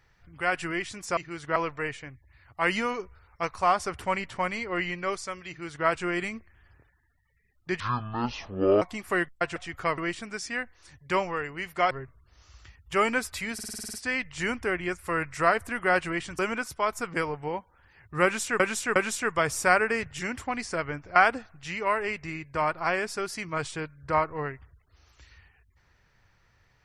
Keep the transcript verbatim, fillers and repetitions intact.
graduation celebration who's celebration. Are you a class of twenty twenty, or you know somebody who's graduating? Did you miss walking for your graduation this year? Don't worry, we've got it. Join us Tuesday, June thirtieth for a drive-through graduation. Limited spots available. Register, register, register by Saturday, June twenty-seventh at grad dot isocmasjid dot org.